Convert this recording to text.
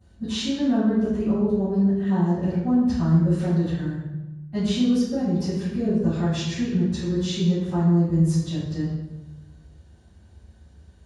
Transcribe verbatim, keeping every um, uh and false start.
But she remembered that the old woman had at one time befriended her, and she was ready to forgive the harsh treatment to which she had finally been subjected.